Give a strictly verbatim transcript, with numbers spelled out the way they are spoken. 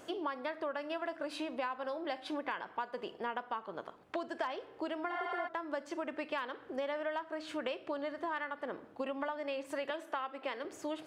മഞ്ഞൾ തുടങ്ങിയവയുടെ കൃഷി വ്യാപനവും ലക്ഷ്യമിട്ടാണ് പദ്ധതി നടപ്പാക്കുന്നത്. പുതുതായി കുരുമുളക് തോട്ടം വെച്ച് പിടിപ്പിക്കാനും നിലവിലുള്ള കൃഷിയുടെ പുനരുദ്ധാരണത്തിനും കുരുമുളക് നഴ്സറികൾ സ്ഥാപിക്കാനും സൂക്ഷ്മ